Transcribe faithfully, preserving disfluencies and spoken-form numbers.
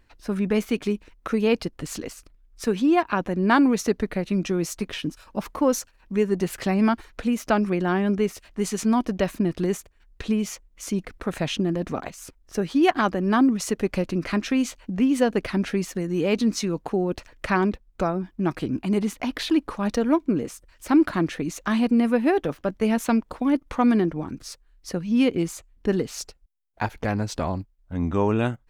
So we basically created this list. So here are the non-reciprocating jurisdictions. Of course, with a disclaimer, please don't rely on this. This is not a definite list. Please seek professional advice. So here are the non-reciprocating countries. These are the countries where the agency or court can't go knocking. And it is actually quite a long list. Some countries I had never heard of, but there are some quite prominent ones. So here is the list. Afghanistan, Angola,